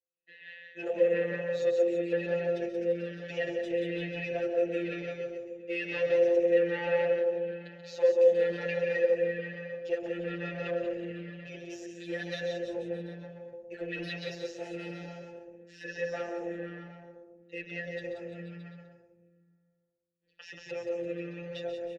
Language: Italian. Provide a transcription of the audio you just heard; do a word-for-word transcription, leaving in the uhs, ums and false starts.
Si trova